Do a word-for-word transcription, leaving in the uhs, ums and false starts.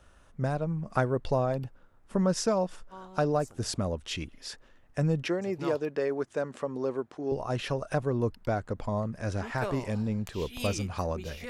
"Madam," I replied, "for myself, I like the smell of cheese, and the journey the other day with them from Liverpool I shall ever look back upon as a happy ending to a pleasant holiday."